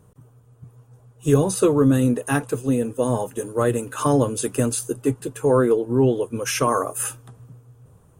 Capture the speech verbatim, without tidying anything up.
He also remained actively involved in writing columns against the dictatorial rule of Musharraf.